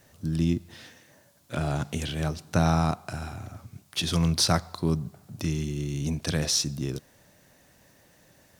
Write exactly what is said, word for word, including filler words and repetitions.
Lì uh, in realtà uh, ci sono un sacco di interessi dietro.